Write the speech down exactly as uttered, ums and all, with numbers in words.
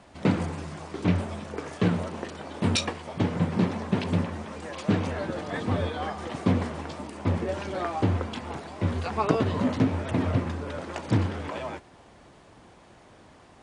放多少？